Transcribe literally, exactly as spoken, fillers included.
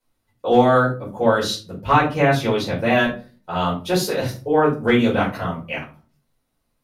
Or, of course, the podcast, you always have that, um, just or radio dot com app.